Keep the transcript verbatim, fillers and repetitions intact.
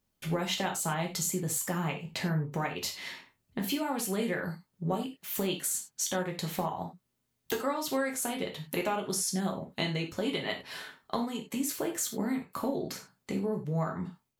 rushed outside to see the sky turn bright. A few hours later, white flakes started to fall. The girls were excited. They thought it was snow, and they played in it. Only these flakes weren't cold. They were warm.